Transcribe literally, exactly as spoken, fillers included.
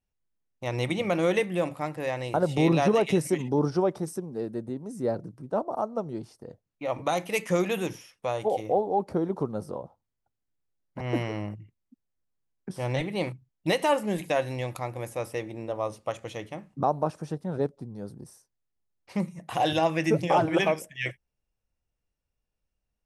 Yani ne bileyim ben öyle biliyorum kanka yani Hani şehirlerde burjuva kesim, geçmiş. burjuva kesim de- dediğimiz yerde büyüdü ama anlamıyor işte. Ya belki de köylüdür O belki. o o köylü kurnazı o. Hmm. Ya ne bileyim. Ne tarz müzikler dinliyorsun kanka mesela sevgilinle baş baş başayken? Ben baş başayken rap dinliyoruz biz. Allah dinliyor olabilir Allah. misin?